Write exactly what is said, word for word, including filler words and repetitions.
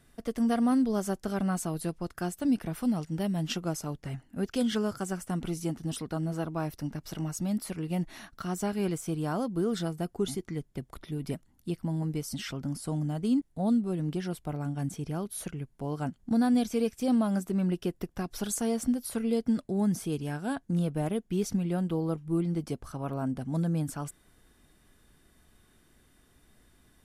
Тыңдарман, бұл Азаттық арнасы аудио подкасты, микрофон алдында Мәншүк Асаутай. Өткен жылы Қазақстан президенті Нұрсұлтан Назарбаевтың тапсырмасымен түсірілген Қазақ елі сериалы биыл жазда көрсетіледі деп күтілуде. екі мың он бесінші жылдың соңына дейін он бөлімге жоспарланған сериал түсіріліп болған. Мұнан ертеректе маңызды мемлекеттік тапсырыс аясында түсірілетін он серияға небәрі бес миллион доллар бөлінді деп хабарланды. Мұнымен салыстырғанда